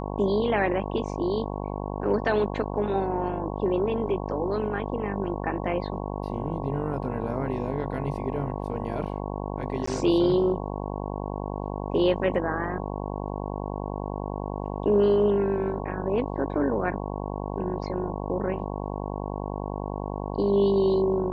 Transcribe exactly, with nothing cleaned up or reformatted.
Sí, la verdad es que sí. Me gusta mucho como que venden de todo en máquinas, me encanta eso. Sí, tienen una tonelada de variedad que acá ni siquiera soñar a que llegue a pasar. Sí, sí, es verdad. Y mm, a ver, ¿qué otro lugar mm, se me ocurre? Y